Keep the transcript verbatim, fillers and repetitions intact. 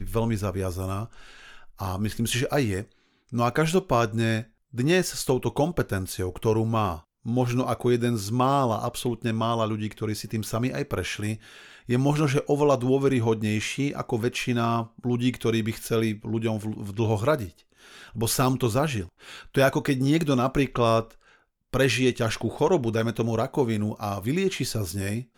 veľmi zaviazaná a myslím si, že aj je. No a každopádne dnes s touto kompetenciou, ktorú má, možno ako jeden z mála, absolútne mála ľudí, ktorí si tým sami aj prešli, je možno, že oveľa dôveryhodnejší ako väčšina ľudí, ktorí by chceli ľuďom v dlhoch radiť. Lebo sám to zažil. To je ako keď niekto napríklad prežije ťažkú chorobu, dajme tomu rakovinu a vylieči sa z nej